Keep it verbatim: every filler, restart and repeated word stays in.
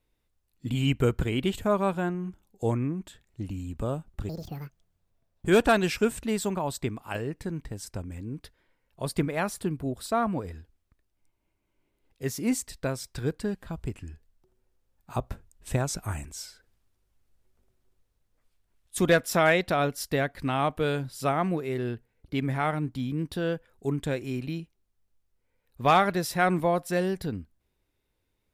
Liebe Predigthörerin und lieber Predigthörer, hört eine Schriftlesung aus dem Alten Testament, aus dem ersten Buch Samuel. Es ist das dritte Kapitel, ab Vers eins. Zu der Zeit, als der Knabe Samuel dem Herrn diente unter Eli, war des Herrn Wort selten.